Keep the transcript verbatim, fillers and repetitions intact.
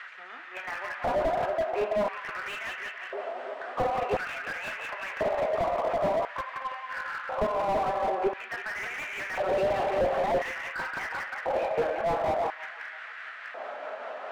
Y en algunos